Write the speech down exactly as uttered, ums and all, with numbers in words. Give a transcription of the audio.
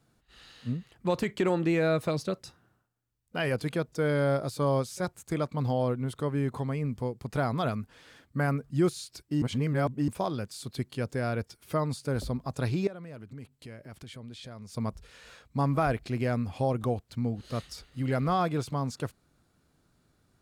Mm. Vad tycker du om det fönstret? Nej, jag tycker att eh, alltså, sett till att man har, nu ska vi ju komma in på, på tränaren, men just i, i fallet så tycker jag att det är ett fönster som attraherar mig jävligt mycket, eftersom det känns som att man verkligen har gått mot att Julian Nagelsmann ska